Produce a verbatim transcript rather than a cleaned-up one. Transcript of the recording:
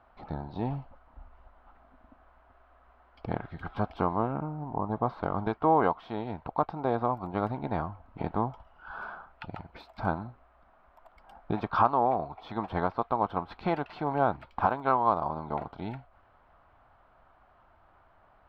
어떻게 되는지. 네, 이렇게 교차점을 한번 해봤어요. 근데 또 역시 똑같은 데에서 문제가 생기네요. 얘도 네, 비슷한. 근데 이제 간혹 지금 제가 썼던 것처럼 스케일을 키우면 다른 결과가 나오는 경우들이